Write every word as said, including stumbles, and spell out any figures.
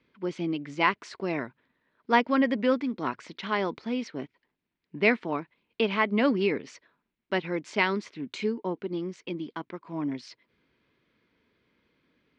was an exact square, like one of the building blocks a child plays with. Therefore, it had no ears, but heard sounds through two openings in the upper corners.